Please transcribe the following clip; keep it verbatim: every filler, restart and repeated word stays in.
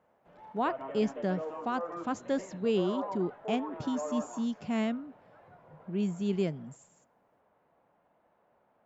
What is the fa fastest way to N P C C Camp Resilience?